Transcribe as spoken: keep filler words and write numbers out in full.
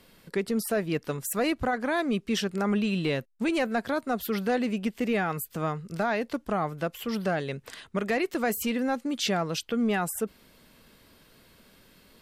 к этим советам. В своей программе, пишет нам Лилия, вы неоднократно обсуждали вегетарианство. Да, это правда, обсуждали. Маргарита Васильевна отмечала, что мясо